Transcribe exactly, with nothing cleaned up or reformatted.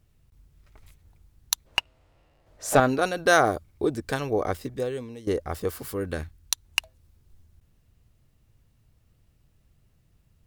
Sanda no da odi kan wo afi biare mu no ye afi foforo da.